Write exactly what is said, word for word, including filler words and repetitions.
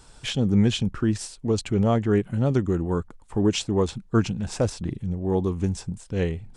The mission of the mission priests was to inaugurate another good work for which there was an urgent necessity in the world of Vincent's day.